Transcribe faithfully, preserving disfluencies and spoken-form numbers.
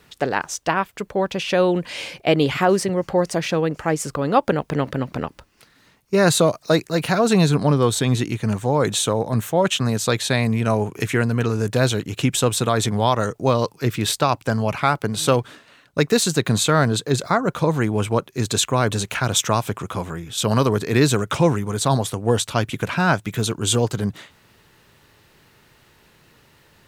The last Daft report has shown, any housing reports are showing prices going up and up and up and up and up. Yeah, so like like housing isn't one of those things that you can avoid. So unfortunately, it's like saying, you know, if you're in the middle of the desert, you keep subsidizing water. Well, if you stop, then what happens? So like this is the concern is, is our recovery was what is described as a catastrophic recovery. So in other words, it is a recovery, but it's almost the worst type you could have because it resulted in